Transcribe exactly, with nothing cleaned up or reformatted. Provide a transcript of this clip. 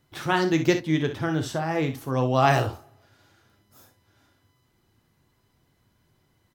trying to get you to turn aside for a while.